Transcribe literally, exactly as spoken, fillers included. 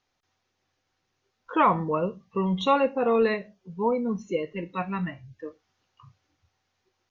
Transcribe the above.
Cromwell pronunciò le parole "Voi non siete il Parlamento".